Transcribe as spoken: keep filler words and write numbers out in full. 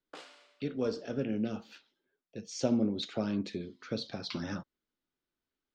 It was evident enough that someone was trying to trespass my house.